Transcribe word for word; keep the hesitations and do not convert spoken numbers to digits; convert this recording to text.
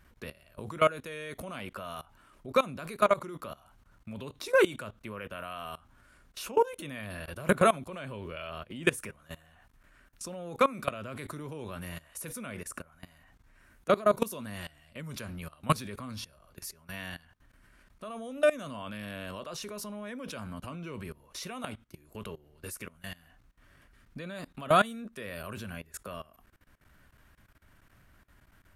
って送られてこないか、おかんだけから来るか、もうどっちがいいかって言われたら、正直ね、誰からも来ない方がいいですけどね。そのおかんからだけ来る方がね、切ないですからね。だからこそね、M ちゃんにはマジで感謝ですよね。ただ問題なのはね、私がその M ちゃんの誕生日を知らないっていうことですけどね。でね、まあ ライン ってあるじゃないですか。